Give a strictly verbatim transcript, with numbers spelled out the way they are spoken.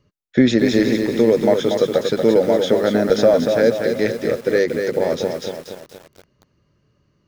Füüsilise isiku tulud maksustatakse tulumaksuga nende saamise hetkel kehtivate reeglite kohaselt.